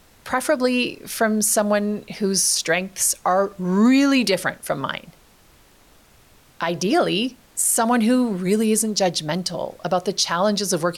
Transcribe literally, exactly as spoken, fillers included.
preferably from someone whose strengths are really different from mine. Ideally, someone who really isn't judgmental about the challenges of working